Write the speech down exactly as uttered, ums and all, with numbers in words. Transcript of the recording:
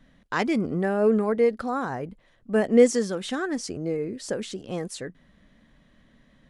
I didn't know, nor did Clyde, but Missus O'Shaughnessy knew, so she answered,